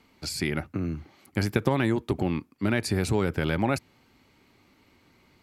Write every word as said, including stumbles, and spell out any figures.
siinä. Mm. Ja sitten toinen juttu, kun menet siihen suojatelleen, monesti